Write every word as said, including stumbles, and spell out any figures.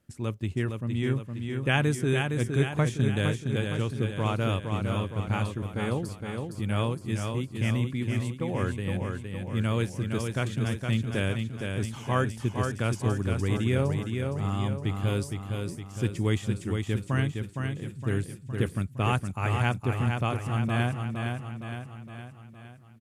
love to hear love from, to you. Hear from you. That is a, that is a good question that, that, that Joseph brought up. You know, if the pastor fails, you know, is he can he be restored? And you know, it's a discussion I think that is hard to discuss over the radio um, because because situations are different. There's different thoughts. I have different thoughts on that.